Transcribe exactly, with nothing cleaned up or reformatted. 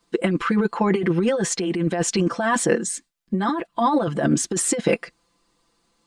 and pre-recorded real estate investing classes, not all of them specific.